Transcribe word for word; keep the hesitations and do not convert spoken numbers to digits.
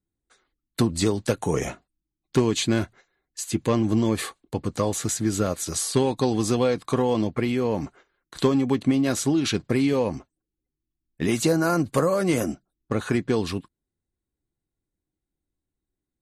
Тут дело такое. Точно. Степан вновь попытался связаться. Сокол вызывает Крону. Прием. Кто-нибудь меня слышит? Прием. «Лейтенант Пронин!» — прохрипел жут...